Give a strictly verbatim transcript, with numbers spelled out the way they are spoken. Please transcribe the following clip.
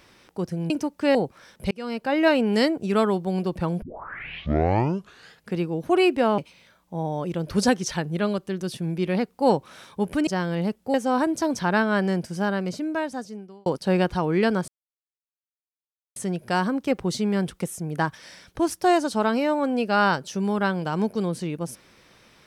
등 토크에 배경에 깔려있는 일월 오봉도 병 그리고 호리병 어, 이런 도자기 잔 이런 것들도 준비를 했고 오프닝장을 했고 그래서 한창 자랑하는 두 사람의 신발 사진도 저희가 다 올려놨으니까 함께 보시면 좋겠습니다. 포스터에서 저랑 혜영 언니가 주모랑 나무꾼 옷을 입었어요.